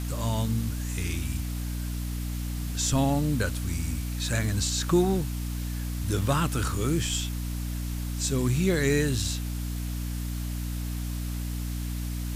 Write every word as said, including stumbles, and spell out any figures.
on a song that we sang in school, De Watergeus. So here is